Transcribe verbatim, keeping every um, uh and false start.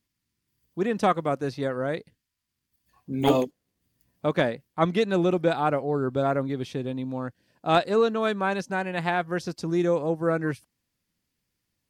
We didn't talk about this yet, right? No. Okay. I'm getting a little bit out of order, but I don't give a shit anymore. Uh, Illinois minus nine and a half versus Toledo over under